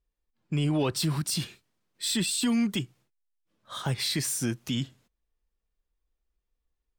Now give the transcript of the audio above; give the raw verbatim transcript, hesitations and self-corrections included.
你我究竟是兄弟还是死敌？